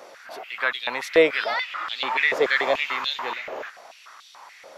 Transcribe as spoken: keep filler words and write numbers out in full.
एका ठिकाणी स्टे केला आणि इकडेच एका ठिकाणी डिनर केलं.